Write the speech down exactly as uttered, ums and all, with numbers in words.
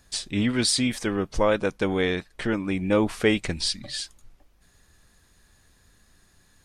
he received the reply that there were currently no vacancies.